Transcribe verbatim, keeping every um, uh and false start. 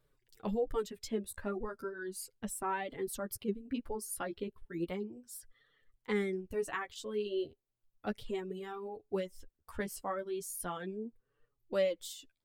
a whole bunch of Tim's co-workers aside and starts giving people psychic readings. And there's actually a cameo with Chris Farley's son, which